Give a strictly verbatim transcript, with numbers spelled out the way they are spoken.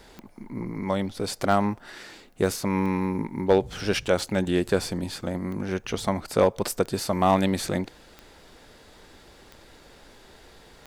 mojim sestram. Ja som bol že šťastné dieťa, si myslím, že čo som chcel, v podstate som mal, nemyslím.